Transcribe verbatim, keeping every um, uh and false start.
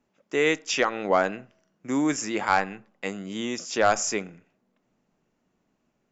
Teh Cheang Wan, Loo Zihan and Yee Chia Hsing.